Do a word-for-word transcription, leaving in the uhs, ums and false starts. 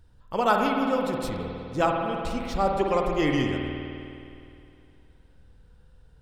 আমার আগেই বোঝা উচিত ছিল যে আপনি ঠিক সাহায্য করা থেকে এড়িয়ে যাবেন।